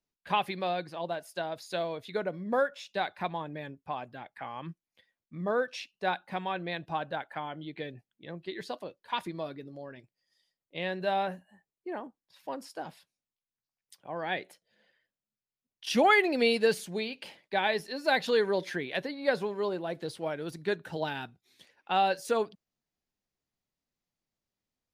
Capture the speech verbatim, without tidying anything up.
coffee mugs, all that stuff. So if you go to merch dot come on man pod dot com, merch dot come on man pod dot com, you can, you know, get yourself a coffee mug in the morning. And, uh, you know, it's fun stuff. All right. Joining me this week, guys, is actually a real treat. I think you guys will really like this one. It was a good collab. Uh, so